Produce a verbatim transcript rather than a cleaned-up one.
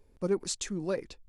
But it was too late.